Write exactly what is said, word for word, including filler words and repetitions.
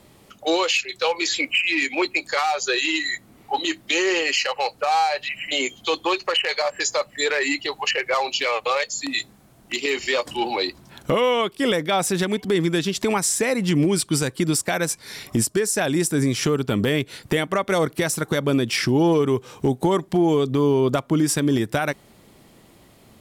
coxo, então me senti muito em casa aí, comi peixe à vontade, enfim, tô doido para chegar a sexta-feira aí, que eu vou chegar um dia antes e, e rever a turma aí. Oh, que legal, seja muito bem-vindo. A gente tem uma série de músicos aqui, dos caras especialistas em choro também. Tem a própria Orquestra Cuiabana de Choro, o Corpo do, da Polícia Militar.